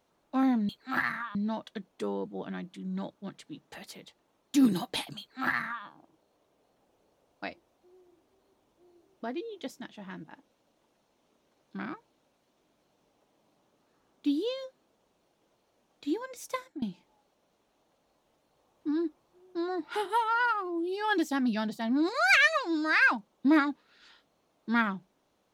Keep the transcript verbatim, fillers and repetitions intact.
I'm not adorable and I do not want to be petted. Do not pet me. Wait. Why didn't you just snatch your hand back? Meow? Do you... Do you understand me? Mm, mm, you understand me, you understand. Meow, meow, meow, meow.